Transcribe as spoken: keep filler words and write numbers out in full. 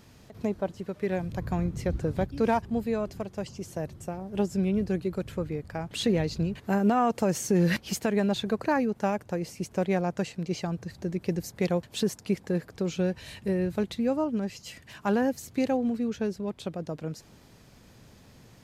Jak najbardziej popieram taką inicjatywę, która mówi o otwartości serca, rozumieniu drugiego człowieka, przyjaźni. No to jest historia naszego kraju, tak? To jest historia lat osiemdziesiątych, wtedy kiedy wspierał wszystkich tych, którzy walczyli o wolność, ale wspierał, mówił, że zło trzeba dobrem.